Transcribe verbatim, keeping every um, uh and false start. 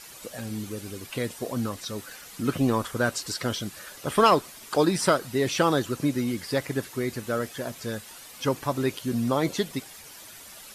and whether they were cared for or not. So looking out for that discussion. But for now, Xolisa Deashana is with me, the Executive Creative Director at uh, Joe Public United, the